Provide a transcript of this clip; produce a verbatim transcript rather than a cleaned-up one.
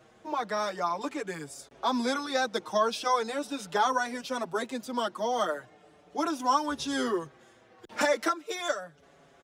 Oh my God, y'all, look at this. I'm literally at the car show and there's this guy right here trying to break into my car. What is wrong with you? Hey, come here.